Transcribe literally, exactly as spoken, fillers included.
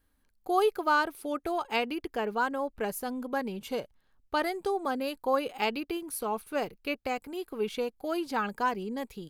કોઈક વાર photo edit કરવાનો પ્રસંગ બને છે પરંતુ મને કોઈ એડિટિંગ સૉફ્ટવેર કે ટેકનિક વિશે કોઈ જાણકારી નથી.